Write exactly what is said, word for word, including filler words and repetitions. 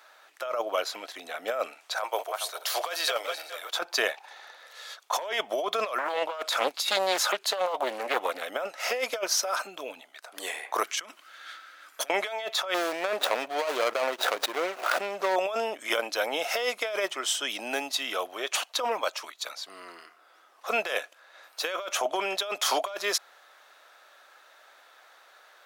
있다라고 말씀을 드리냐면, 자, 한번 봅시다. 두 가지 점이 있는데요. 첫째, 거의 모든 언론과 정치인이 설정하고 있는 게 뭐냐면 해결사 한동훈입니다. 예. 그렇죠? 공경에 처해 있는 정부와 여당의 처지를 한동훈 위원장이 해결해 줄 수 있는지 여부에 초점을 맞추고 있지 않습니까? 그런데 음. 제가 조금 전 두 가지